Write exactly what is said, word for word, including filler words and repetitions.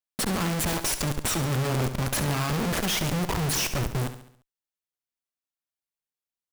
zum Einsatz, dazu gehören Material in verschiedenen Kunststoffen.